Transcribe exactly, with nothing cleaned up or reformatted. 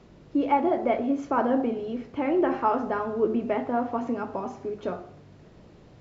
he added that his father believed tearing the house down would be better for Singapore's future